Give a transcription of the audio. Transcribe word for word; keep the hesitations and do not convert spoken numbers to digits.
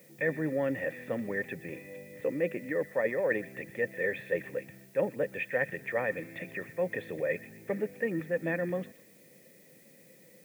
Everyone has somewhere to be, so make it your priority to get there safely. Don't let distracted driving take your focus away from the things that matter most.